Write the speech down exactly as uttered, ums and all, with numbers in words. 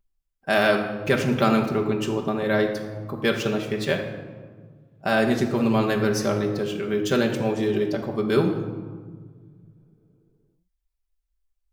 E, pierwszym klanem, które ukończyło dany raid jako pierwsze na świecie. E, nie tylko w normalnej wersji, ale też w challenge mode, jeżeli takowy był.